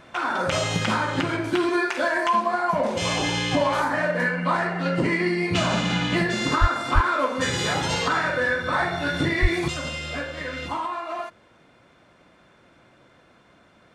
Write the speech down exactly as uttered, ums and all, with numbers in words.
I, I couldn't do this thing on my own, so I had to invite the king inside of me. I had to invite the king and be a part of